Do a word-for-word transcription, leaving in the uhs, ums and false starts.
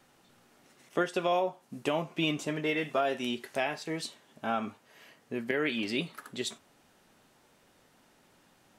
First of all, don't be intimidated by the capacitors. Um, they're very easy. Just